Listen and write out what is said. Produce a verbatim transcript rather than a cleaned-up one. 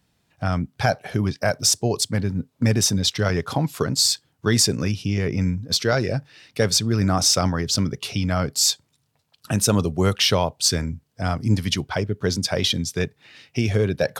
Um, Pat, who was at the Sports Med- Medicine Australia conference recently here in Australia, gave us a really nice summary of some of the keynotes and some of the workshops and um, individual paper presentations that he heard at that